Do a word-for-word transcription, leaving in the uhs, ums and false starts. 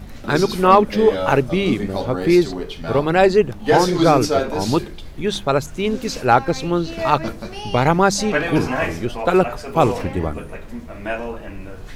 امیُک ناو چھُ عربی محفظ رومنائزڈ ہونزال پٮ۪ٹھ آمُت یُس فلسطین کِس علاقس منٛز اکھ بارہماسی کُل یُس تلخ پھل چھُ دِوان۔